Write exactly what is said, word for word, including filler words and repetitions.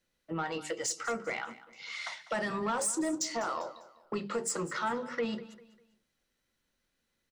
money for this program. But unless and until we put some concrete